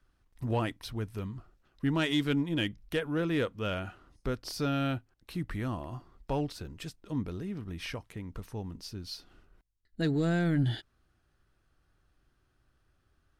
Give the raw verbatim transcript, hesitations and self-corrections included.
wiped with them. We might even, you know, get really up there. But uh, Q P R, Bolton, just unbelievably shocking performances. They were, and